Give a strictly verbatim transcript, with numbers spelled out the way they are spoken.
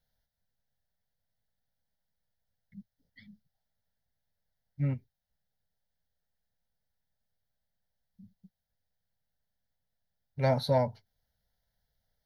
مم. لا صعب.